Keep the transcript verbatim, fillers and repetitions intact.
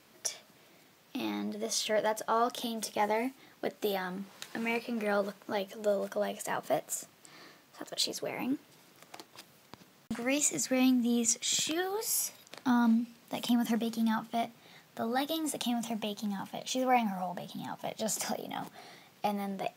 and this shirt. That's all came together with the um, American Girl look like the lookalikes outfits. So that's what she's wearing. Grace is wearing these shoes um, that came with her baking outfit. The leggings that came with her baking outfit. She's wearing her whole baking outfit, just to let you know. And then the